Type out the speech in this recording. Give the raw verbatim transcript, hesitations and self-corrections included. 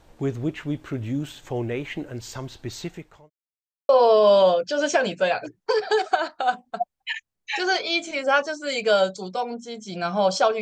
with which we produce phonation and some specific content. 哦，就是像你这样，就是一其实它就是一个主动积极，然后效率